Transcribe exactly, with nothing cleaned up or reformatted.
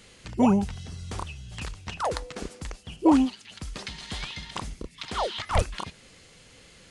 Ooh. Ooh.